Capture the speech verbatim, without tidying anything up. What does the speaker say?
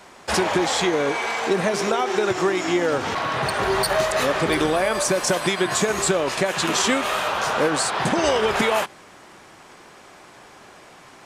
This year, it has not been a great year. Anthony Lamb sets up DiVincenzo, catch and shoot. There's Poole with the off.